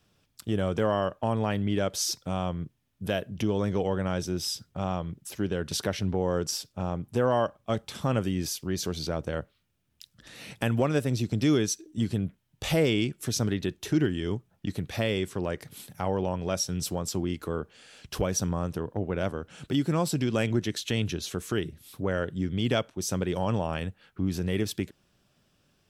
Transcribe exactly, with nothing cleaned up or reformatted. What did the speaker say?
you know, there are online meetups um, that Duolingo organizes um, through their discussion boards. Um, there are a ton of these resources out there. And one of the things you can do is you can pay for somebody to tutor you. You can pay for like hour-long lessons once a week or twice a month or, or whatever. But you can also do language exchanges for free, where you meet up with somebody online who's a native speaker